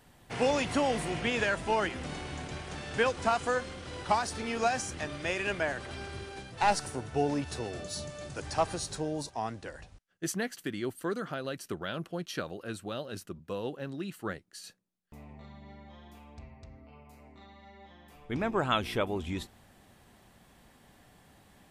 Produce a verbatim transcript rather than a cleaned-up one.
Bully Tools will be there for you. Built tougher, costing you less, and made in America. Ask for Bully Tools, the toughest tools on dirt. This next video further highlights the round point shovel as well as the bow and leaf rakes. Remember how shovels used